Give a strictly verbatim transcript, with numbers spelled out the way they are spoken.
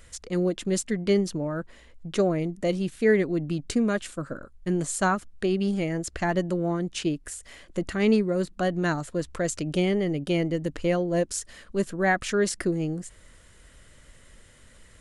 in which Mister Dinsmore joined that he feared it would be too much for her, and the soft baby hands patted the wan cheeks. The tiny rosebud mouth was pressed again and again to the pale lips with rapturous cooings.